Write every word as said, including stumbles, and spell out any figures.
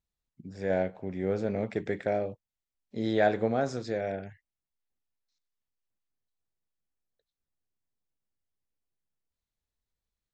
O sea, curioso, ¿no? Qué pecado. Y algo más, o sea,